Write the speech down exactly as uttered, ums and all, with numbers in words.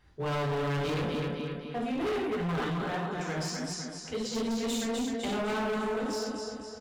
Well, Lorraine, have you made up your mind about the dresses, kitchen, dish, and a lot of other